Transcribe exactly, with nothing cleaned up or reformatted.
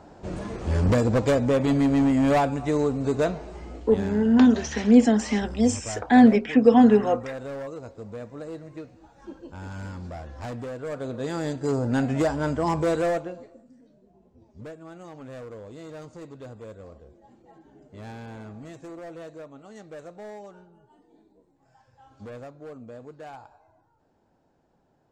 Ya, pakai baby gitu kan. Au moment de sa mise en service, un des plus grands d'Europe.